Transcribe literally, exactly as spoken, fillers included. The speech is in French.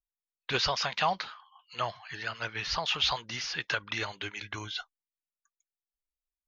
deux cent cinquante? Non, il y en avait cent soixante-dix établis en deux mille douze.